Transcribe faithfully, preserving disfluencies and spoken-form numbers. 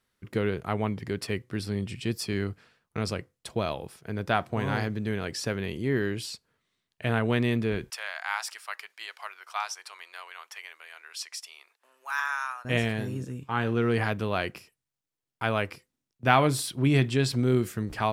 go to, I wanted to go take Brazilian Jiu-Jitsu when I was like twelve. And at that point, oh. I had been doing it like seven, eight years. And I went in to, to ask if I could be a part of the class. They told me, no, we don't take anybody under sixteen. Wow. That's and crazy. I literally had to like, I like, that was, we had just moved from California